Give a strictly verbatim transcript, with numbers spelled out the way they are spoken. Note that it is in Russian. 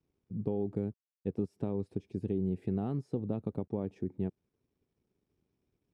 долго это стало с точки зрения финансов, да, как оплачивать необходимые